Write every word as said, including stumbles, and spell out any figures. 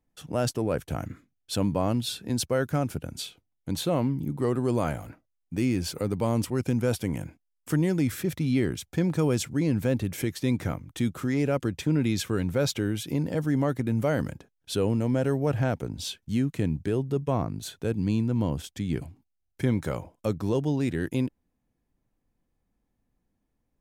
last a lifetime. Some bonds inspire confidence, and some you grow to rely on. These are the bonds worth investing in. For nearly fifty years, PIMCO has reinvented fixed income to create opportunities for investors in every market environment. So no matter what happens, you can build the bonds that mean the most to you. PIMCO, a global leader in